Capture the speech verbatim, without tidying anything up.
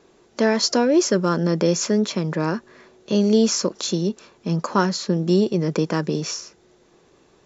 There Are stories about Nadasen Chandra Eng Lee Seok Chee and Kwa Soon Bee in The Database